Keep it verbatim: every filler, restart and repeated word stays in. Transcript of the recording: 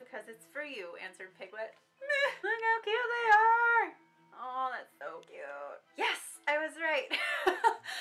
Because it's for you, answered Piglet. Look how cute they are! Oh, that's so cute. Yes, I was right.